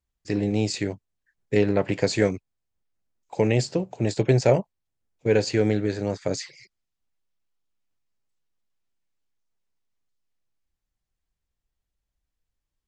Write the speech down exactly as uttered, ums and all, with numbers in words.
del inicio de la aplicación. Con esto, con esto pensado, hubiera sido mil veces más fácil.